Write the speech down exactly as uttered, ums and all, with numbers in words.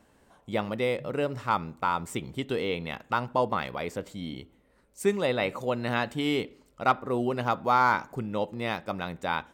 ยังไม่ได้เริ่มทำตามสิ่งที่ตัวเองเนี่ยตั้งเป้าหมายไว้สักทีซึ่งหลายๆคนนะฮะที่รับรู้นะครับว่าคุณนพเนี่ยกำลังจะ